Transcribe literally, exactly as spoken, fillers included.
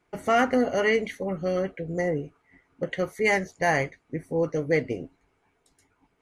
Her father arranged for her to marry, but her fiance died before the wedding.